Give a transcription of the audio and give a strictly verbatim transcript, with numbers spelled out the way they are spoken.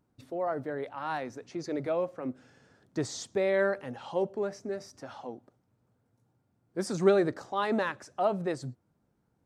before our very eyes, that she's going to go from despair and hopelessness to hope. This is really the climax of this